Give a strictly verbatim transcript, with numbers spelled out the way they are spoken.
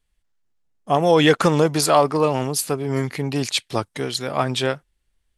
Ama o yakınlığı biz algılamamız tabii mümkün değil çıplak gözle. Anca